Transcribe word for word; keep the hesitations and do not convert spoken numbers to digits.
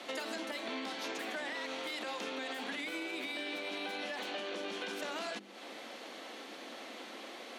Doesn't take much to crack it open and bleed.